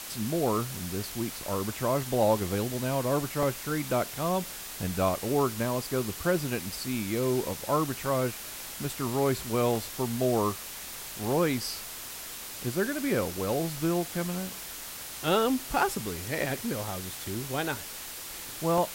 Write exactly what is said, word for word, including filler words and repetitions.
and more in this week's Arbitrage blog, available now at arbitrage trade dot com and .org. Now let's go to the president and C E O of Arbitrage, Mister Royce Wells, for more. Royce, is there going to be a Wells bill coming out? Um, possibly. Hey, I can build houses too. Why not? Well,